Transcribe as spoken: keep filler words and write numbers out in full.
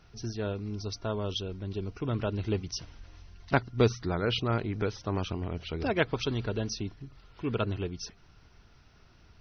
Decyzja została, że będziemy klubem radnych Lewicy. Tak, bez dla Leszna i bez Tomasza Malewskiego. Tak jak w poprzedniej kadencji, klub radnych Lewicy.